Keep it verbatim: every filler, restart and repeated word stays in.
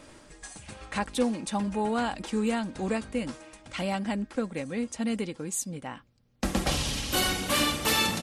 각종 정보와 교양, 오락 등 다양한 프로그램을 전해드리고 있습니다.